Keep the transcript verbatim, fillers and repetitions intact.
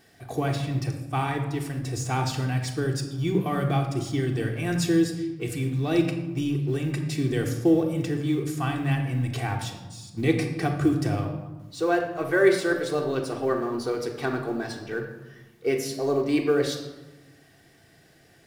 a question to five different testosterone experts. You are about to hear their answers. If you'd like the link to their full interview, find that in the captions. Nick Caputo. So at a very surface level, it's a hormone, so it's a chemical messenger. It's a little deeper. It's